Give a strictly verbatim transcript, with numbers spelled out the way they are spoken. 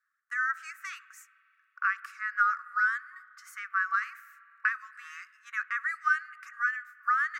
There are a few things. I cannot run to save my life. I will be, you know, everyone can run and run